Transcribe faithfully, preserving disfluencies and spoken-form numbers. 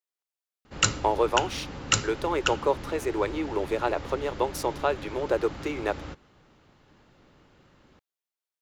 En revanche, le temps est encore très éloigné où l'on verra la première banque centrale du monde adopter une approche